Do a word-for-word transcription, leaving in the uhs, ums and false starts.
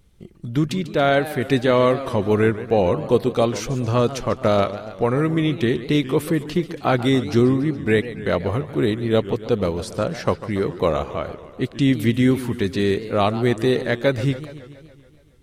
দুটি টায়ার ফেটে যাওয়ার খবরের পর গতকাল সন্ধ্যা ছটা পনেরো মিনিটে টেক অফের ঠিক আগে জরুরি ব্রেক ব্যবহার করে নিরাপত্তা ব্যবস্থা সক্রিয় করা হয়। একটি ভিডিও ফুটেজে রানওয়েতে একাধিক